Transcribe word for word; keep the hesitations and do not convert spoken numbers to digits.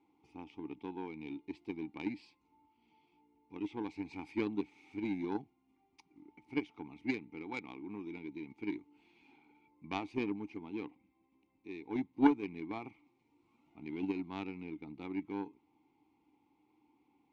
sobre todo en el este del país. Por eso la sensación de frío, fresco más bien, pero bueno, algunos dirán que tienen frío, va a ser mucho mayor. Eh, hoy puede nevar a nivel del mar en el Cantábrico